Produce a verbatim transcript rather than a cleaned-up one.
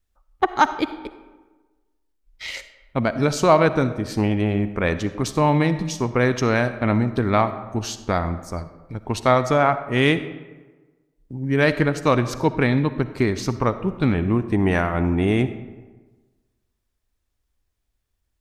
Vabbè, la Soave ha tantissimi pregi. In questo momento il suo pregio è veramente la costanza. La costanza, e direi che la sto riscoprendo perché soprattutto negli ultimi anni